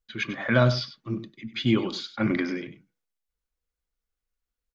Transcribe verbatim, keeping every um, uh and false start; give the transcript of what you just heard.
zwischen Hellas und Epirus angesehen.